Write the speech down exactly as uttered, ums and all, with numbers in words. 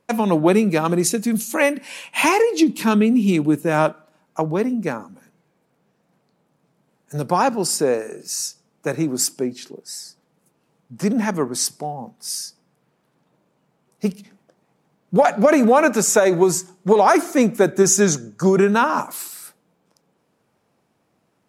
on a wedding garment. He said to him, friend, how did you come in here without a wedding garment? And the Bible says that he was speechless, didn't have a response. He, what, what he wanted to say was, well, I think that this is good enough.